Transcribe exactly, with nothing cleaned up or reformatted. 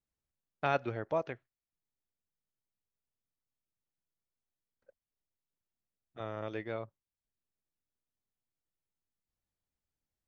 Ah, do Harry Potter? Ah, legal.